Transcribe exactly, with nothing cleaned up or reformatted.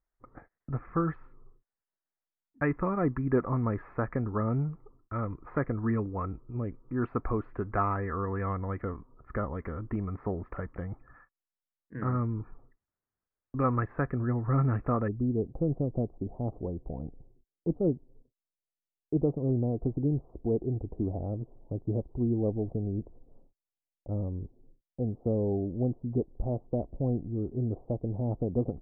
the first, I thought I beat it on my second run, um, second real one. Like, you're supposed to die early on, like a, it's got like a Demon Souls type thing. Mm. Um, but on my second real run, I thought I beat it. Turns out that's the halfway point. Which, like, it doesn't really matter, because the game's split into two halves. Like, you have three levels in each. Um, and so, once you get past that point, you're in the second half, and it doesn't